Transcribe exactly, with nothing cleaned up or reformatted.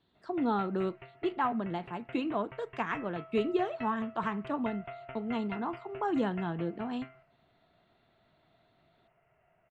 Không ngờ được, biết đâu mình lại phải chuyển đổi tất cả, gọi là chuyển giới hoàn toàn cho mình. Một ngày nào đó không bao giờ ngờ được đâu em.